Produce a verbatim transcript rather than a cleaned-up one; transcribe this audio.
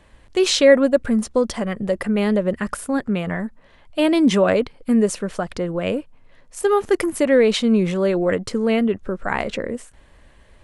They shared with the principal tenant the command of an excellent manner, and enjoyed, in this reflected way, some of the consideration usually awarded to landed proprietors.